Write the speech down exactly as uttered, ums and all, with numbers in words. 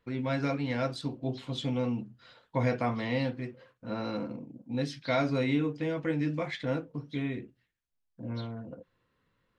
ali mais alinhado, seu corpo funcionando corretamente. Ah, nesse caso aí eu tenho aprendido bastante, porque